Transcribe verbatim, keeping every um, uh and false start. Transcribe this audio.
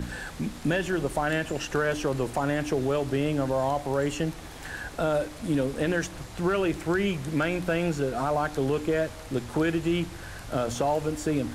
measure the financial stress or the financial well-being of our operation. Uh, you know, and there's really three main things that I like to look at: liquidity, uh, solvency, and